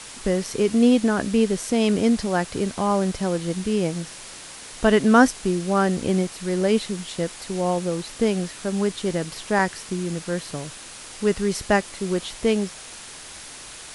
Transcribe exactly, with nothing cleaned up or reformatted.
purpose, it need not be the same intellect in all intelligent beings, but it must be one in its relationship to all those things from which it abstracts the universal, with respect to which things